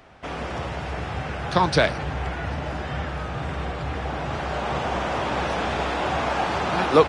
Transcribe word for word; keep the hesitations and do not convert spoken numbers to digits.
Conte. Look